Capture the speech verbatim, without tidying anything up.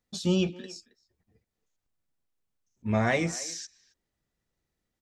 simples, mas